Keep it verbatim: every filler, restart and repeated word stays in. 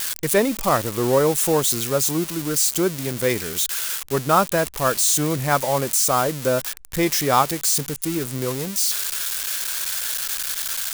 If any part of the royal forces resolutely withstood the invaders, would not that part soon have on its side the patriotic sympathy of millions?